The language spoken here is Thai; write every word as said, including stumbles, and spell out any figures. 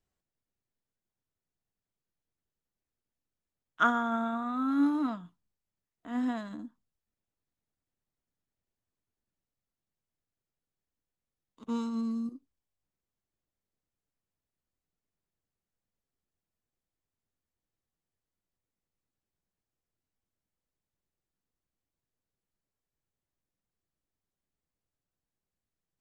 อ๋ออ่าฮะอืม